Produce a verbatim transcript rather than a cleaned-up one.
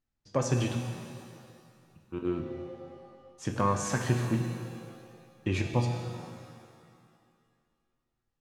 Pas ça du tout. Euh, c'est un sacré fruit. Et je pense